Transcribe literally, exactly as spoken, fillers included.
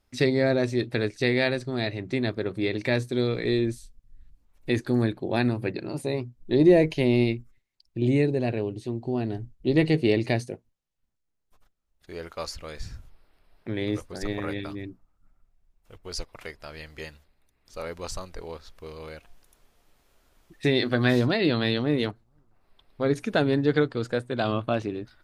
Che Guevara, sí, pero el Che Guevara es como de Argentina, pero Fidel Castro es, es como el cubano, pues yo no sé. Yo diría que el líder de la revolución cubana. Yo diría que Fidel Castro. Fidel Castro es. Listo, Respuesta bien, bien, correcta. bien. Respuesta correcta, bien, bien. Sabes bastante vos, puedo ver. Sí, fue medio, medio, medio, medio. Por es que también yo creo que buscaste las más fáciles.